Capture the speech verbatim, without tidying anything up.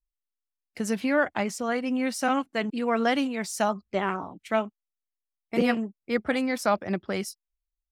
Because if you're isolating yourself, then you are letting yourself down. And you're, you're putting yourself in a place